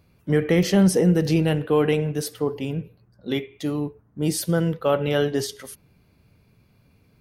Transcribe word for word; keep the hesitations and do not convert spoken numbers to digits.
Mutations in the gene encoding this protein lead to Meesmann corneal dystrophy.